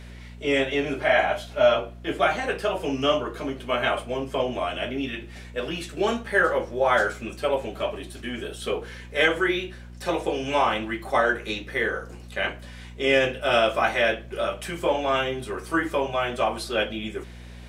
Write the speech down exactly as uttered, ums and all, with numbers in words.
And in the past, uh, if I had a telephone number coming to my house, one phone line, I needed at least one pair of wires from the telephone companies to do this. So every telephone line required a pair, okay? And uh, if I had uh, two phone lines or three phone lines, obviously I'd need either